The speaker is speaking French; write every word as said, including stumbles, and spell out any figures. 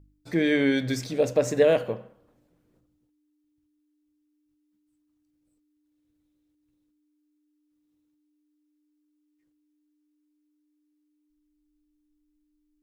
que de ce qui va se passer derrière, quoi.